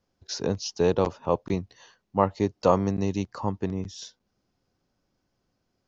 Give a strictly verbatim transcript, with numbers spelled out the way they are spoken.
instead of helping market-dominating companies.